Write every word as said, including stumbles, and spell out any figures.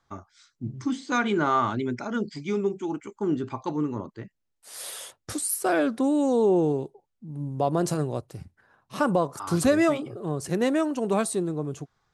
아, 풋살이나 아니면 다른 구기 운동 쪽으로 조금 이제 바꿔보는 건 어때? 풋살도 만만치 않은 것 같아. 한 막 아, 두세 그래? 좀, 명, 이- 어, 세네 명 정도 할 수 있는 거면 좋고.